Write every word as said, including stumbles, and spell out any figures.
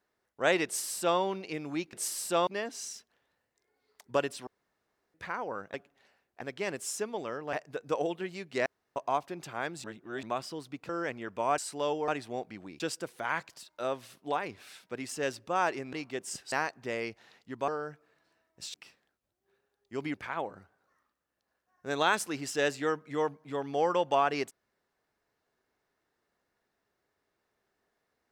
right? It's sown in weakness, sowness, but it's power. And again, it's similar. Like the, the older you get, oftentimes your muscles become and your body slower, bodies won't be weak. Just a fact of life. But he says, but in he gets that day, your body, you'll be your power. And then lastly, he says, your your your mortal body, it's